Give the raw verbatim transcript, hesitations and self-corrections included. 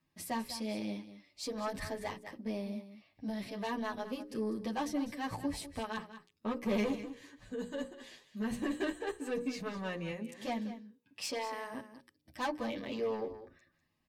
נוסף ש... שמאוד חזק ברכיבה המערבית, הוא דבר שנקרא חוש פרה. אוקיי. מה זה? זה נשמע מעניין. כן. כשהקאובויים היו